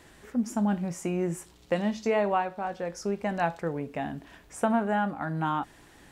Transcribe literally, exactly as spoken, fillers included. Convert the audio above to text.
From someone who sees finished D I Y projects weekend after weekend, some of them are not